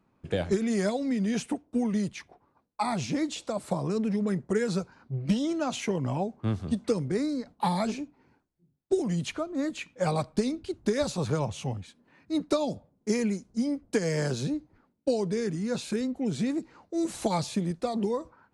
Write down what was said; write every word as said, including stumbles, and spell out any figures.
Terra. Ele é um ministro político. A gente está falando de uma empresa binacional uhum. que também age politicamente. Ela tem que ter essas relações. Então, ele, em tese, poderia ser, inclusive, um facilitador